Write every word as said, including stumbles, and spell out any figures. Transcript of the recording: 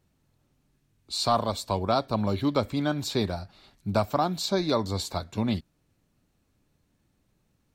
S'ha restaurat amb l'ajuda financera de França i els Estats Units.